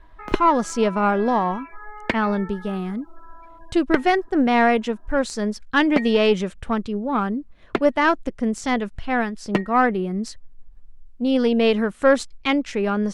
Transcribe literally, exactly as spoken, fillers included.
policy of our law," Allen began, "to prevent the marriage of persons under the age of twenty-one without the consent of parents and guardians, Neelie made her first entry on the